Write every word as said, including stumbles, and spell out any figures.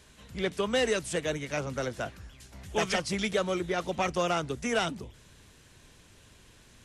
Η λεπτομέρεια τους έκανε και χάσαν τα λεφτά. Ο τα δι... τσατσιλίκια με Ολυμπιακό, πάρ' το Ράντο. Τι Ράντο?